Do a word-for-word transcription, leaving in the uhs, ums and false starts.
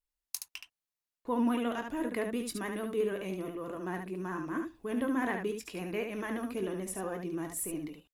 Kuom welo apar gabich mane obiro e nyoluoro margi mama, wendo mar abich kende emanokelo ne Zawadi mar sende.